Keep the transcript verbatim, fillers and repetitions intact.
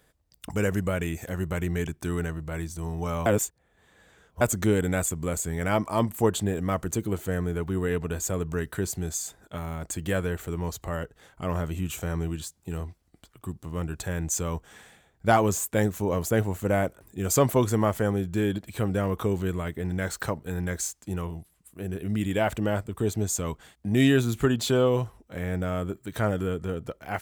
but everybody everybody made it through and everybody's doing well. That's, that's good and that's a blessing. And I'm I'm fortunate in my particular family that we were able to celebrate Christmas uh, together for the most part. I don't have a huge family. We just, you know, a group of under ten. So that was thankful. I was thankful for that. You know, some folks in my family did come down with COVID, like in the next couple, in the next, you know, in the immediate aftermath of Christmas. So New Year's was pretty chill, and uh, the, the kind of the, the the